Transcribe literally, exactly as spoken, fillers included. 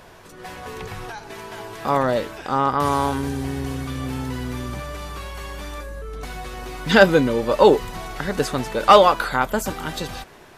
Alright, uh, um... the Nova. Oh, I heard this one's good. Oh, oh crap, that's an... I just...